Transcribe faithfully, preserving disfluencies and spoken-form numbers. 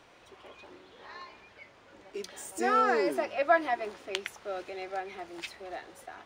to catch on. It's still... No, it's like everyone having Facebook and everyone having Twitter and stuff.